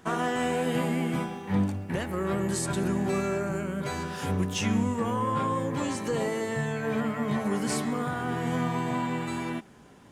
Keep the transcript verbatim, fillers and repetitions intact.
I never understood a word, but you were always there with a smile.